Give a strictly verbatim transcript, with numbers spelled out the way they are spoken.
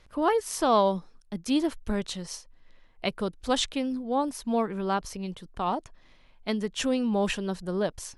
Quite so. A deed of purchase, echoed Plushkin, once more relapsing into thought, and the chewing motion of the lips.